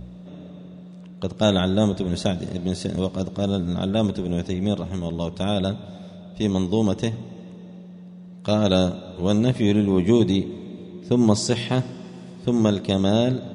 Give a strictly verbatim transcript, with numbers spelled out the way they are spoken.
قد قال العلامة ابن سعد ابن س... وقد قال العلامة ابن عثيمين رحمه الله تعالى في منظومته قال: والنفي للوجود ثم الصحة ثم الكمال